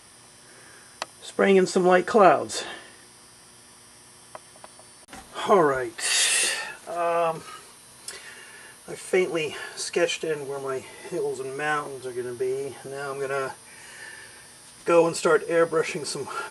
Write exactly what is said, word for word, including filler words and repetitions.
spraying in some light clouds. Alright, um, I faintly sketched in where my hills and mountains are going to be. Now I'm going to go and start airbrushing some